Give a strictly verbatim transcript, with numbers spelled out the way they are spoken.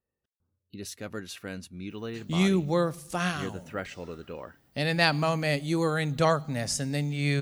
He discovered his friend's mutilated body. You were found. Near the threshold of the door. And in that moment, you were in darkness, and then you